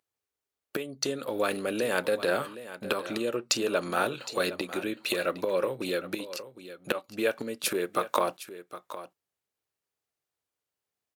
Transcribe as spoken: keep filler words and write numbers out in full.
Piny tin owany maleng adada dok lyero tye lamal wa i digri pyeraboro wi abic dok byek me cwer pa kot.